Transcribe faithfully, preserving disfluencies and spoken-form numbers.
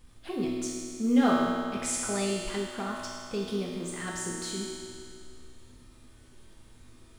Hang it, no, exclaimed Pencroft, thinking of his absent tooth.